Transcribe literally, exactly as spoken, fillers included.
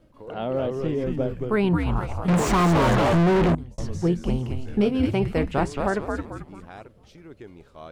All right, see you, everybody. Brain fog, insomnia, moodiness, weight gain. Maybe you think they're just part of